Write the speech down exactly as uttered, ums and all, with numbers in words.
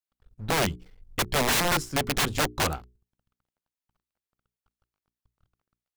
দুই, একটি wireless repeater যোগ করা।